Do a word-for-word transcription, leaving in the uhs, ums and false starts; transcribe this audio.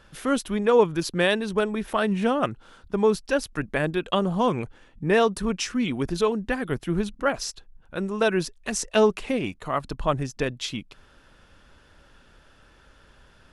First we know of this man is when we find Jean, the most desperate bandit, unhung, nailed to a tree with his own dagger through his breast, and the letters S L K carved upon his dead cheek.